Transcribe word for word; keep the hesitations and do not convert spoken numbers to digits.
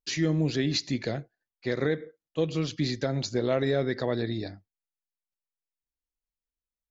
institució museística que rep tots els visitants de l'àrea de cavalleria.